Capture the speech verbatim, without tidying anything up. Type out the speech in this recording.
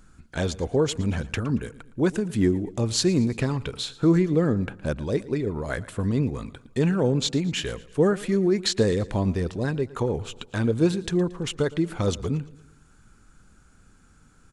as the horseman had termed it, with a view of seeing the Countess, who he learned had lately arrived from England in her own steamship for a few weeks' stay upon the Atlantic coast and a visit to her prospective husband,